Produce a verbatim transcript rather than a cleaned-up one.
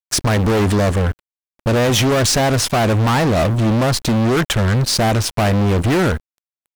my brave lover. But as you are satisfied of my love, you must in your turn satisfy me of yours.